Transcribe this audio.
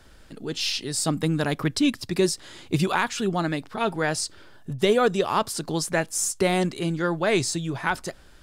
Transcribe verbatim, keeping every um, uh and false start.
which is something that I critiqued, because if you actually want to make progress, they are the obstacles that stand in your way. So you have to